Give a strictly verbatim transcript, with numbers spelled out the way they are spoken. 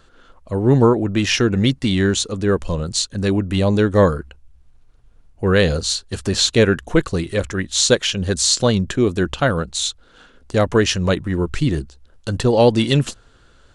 A rumor would be sure to meet the ears of their opponents, and they would be on their guard. Whereas, if they scattered quickly after each section had slain two of their tyrants, the operation might be repeated until all the influence